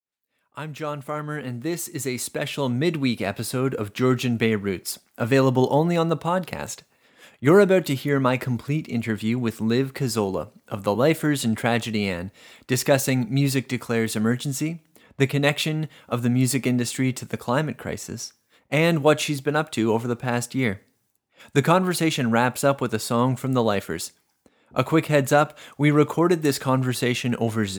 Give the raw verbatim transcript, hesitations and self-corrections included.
I'm John Farmer, and this is a special midweek episode of Georgian Bay Roots, available only on the podcast. You're about to hear my complete interview with Liv Cazzola of The Lifers and Tragedy Ann, discussing Music Declares Emergency, the connection of the music industry to the climate crisis, and what she's been up to over the past year. The conversation wraps up with a song from The Lifers. A quick heads up, we recorded this conversation over Zoom.